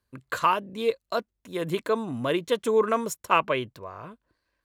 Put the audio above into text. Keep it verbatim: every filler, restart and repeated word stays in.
खाद्ये अत्यधिकं मरिचचूर्णं स्थापयित्वा